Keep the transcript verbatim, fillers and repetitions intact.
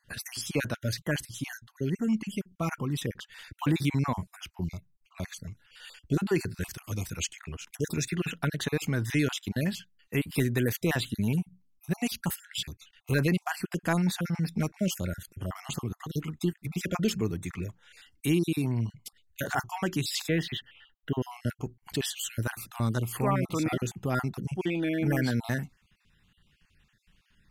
τα στοιχεία, τα βασικά στοιχεία του προδίδων, είτε είχε πάρα πολύ σεξ. Πολύ γυμνό, ας πούμε, τουλάχιστον. Δεν το είχε το δεύτερο, ο δεύτερος κύκλος. Ο δεύτερος κύκλος, αν εξαιρέσουμε δύο σκηνές, και την τελευταία σκηνή, δεν έχει καθόλου σεξ. Δηλαδή δεν υπάρχει ούτε καν σαν στην ατμόσφαιρα αυτό το πράγμα. Ενώ στο πρώτο κύκλο υπήρχε παντού στον πρώτο κύκλο. Ή ακόμα και οι σχέσεις των αδερφών του Άντωνη, που είναι. Ναι, ναι, ναι.